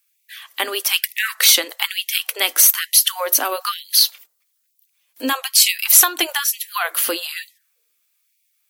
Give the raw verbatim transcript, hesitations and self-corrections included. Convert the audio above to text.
and we take action and we take next steps towards our goals. Number two, if something doesn't work for you,